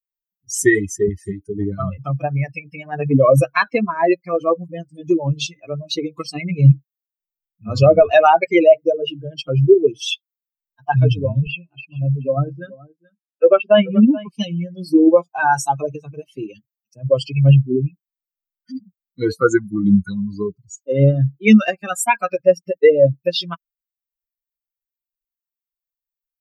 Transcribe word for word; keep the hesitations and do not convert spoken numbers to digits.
Sei, sei, sei, tô ligado. Então, pra mim, a Tintin é maravilhosa. A Temária, porque ela joga um vento de longe, ela não chega a encostar em ninguém. Ela joga, ela abre aquele leque dela gigante com as duas, ataca de longe, acho maravilhosa. Eu gosto da Ino, porque a Ino zoa a Sakura, que a Sakura é feia. Então eu gosto de quem faz bullying. Eu gosto de fazer bullying, então, nos outros. É, Ino, é aquela Sakura, teste de